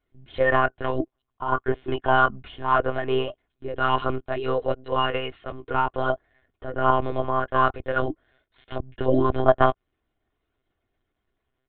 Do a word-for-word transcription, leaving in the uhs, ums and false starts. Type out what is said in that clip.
ह्यरात्रौ आकस्मिकाभ्यागमने यदाहं तयोः द्वारे सम्प्राप तदा मम मातापितरौ स्तब्धौ अभवता।